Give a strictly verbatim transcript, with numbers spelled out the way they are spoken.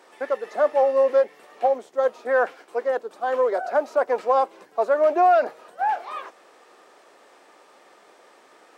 Pick up the tempo a little bit. Home stretch here. Looking at the timer, we got ten seconds left. How's everyone doing?